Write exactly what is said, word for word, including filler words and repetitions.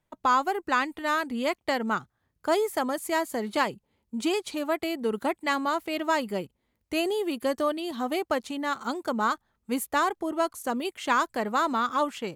Power પ્લાન્ટના રિએક્ટરમાં કઈ સમસ્યા સર્જાઈ, જે છેવટે દુર્ઘટનામાં ફેરવાઈ ગઈ, તેની વિગતોની હવે પછીના અંકમાં વિસ્તારપૂર્વક સમીક્ષા કરવામાં આવશે.